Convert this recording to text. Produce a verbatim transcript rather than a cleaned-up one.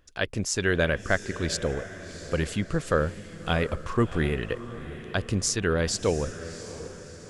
I consider that I practically stole it. But if you prefer, I appropriated it. I consider I stole it.